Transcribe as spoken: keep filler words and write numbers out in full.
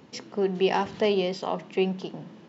could be after years of drinking